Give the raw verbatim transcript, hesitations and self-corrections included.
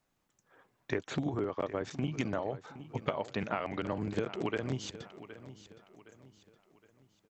Der Zuhörer weiß nie genau, ob er auf den Arm genommen wird oder nicht.